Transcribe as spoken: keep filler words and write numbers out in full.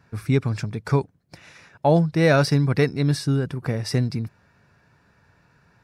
fire punktum d k. Og det er også inde på den hjemmeside, at du kan sende din